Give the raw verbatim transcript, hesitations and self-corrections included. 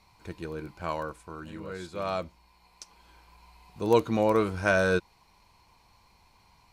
articulated power for Anyways, U S Uh, the locomotive has